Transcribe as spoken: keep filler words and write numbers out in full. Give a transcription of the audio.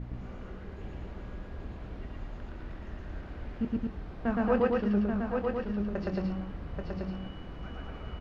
Находится, находится, находится.